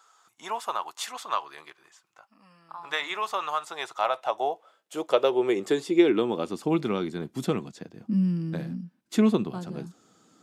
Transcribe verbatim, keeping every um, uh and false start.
일 호선하고 칠 호선하고도 연결이 되어 있습니다. 음. 근데 일 호선 환승에서 갈아타고 쭉 가다 보면 인천 시계를 넘어가서 서울 들어가기 전에 부천을 거쳐야 돼요. 음. 네. 칠 호선도 마찬가지.